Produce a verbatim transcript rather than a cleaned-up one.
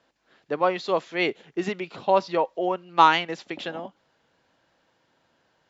Then why are you so afraid? Is it because your own mind is fictional?